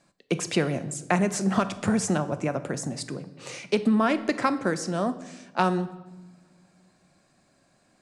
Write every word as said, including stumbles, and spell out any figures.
experience, and it's not personal what the other person is doing. It might become personal um,